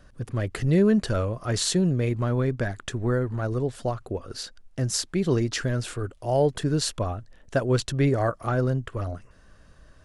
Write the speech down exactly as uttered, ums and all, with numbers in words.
With my canoe in tow, I soon made my way back to where my little flock was, and speedily transferred all to the spot that was to be our island dwelling.